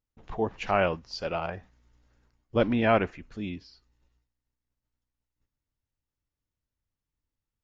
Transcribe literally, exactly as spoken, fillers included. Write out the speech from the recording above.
"Poor child," said I. "Let me out if you please."